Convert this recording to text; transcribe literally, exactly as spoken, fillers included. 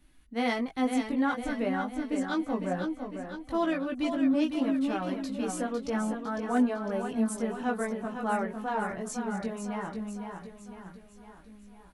Then, as he could not prevail, his uncle wrote, told her it would be the making of Charlie to be settled down on one young lady instead of hovering from flower to flower as he was doing now.